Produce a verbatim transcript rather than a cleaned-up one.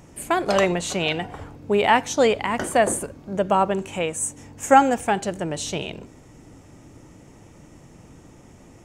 Front-loading machine, we actually access the bobbin case from the front of the machine.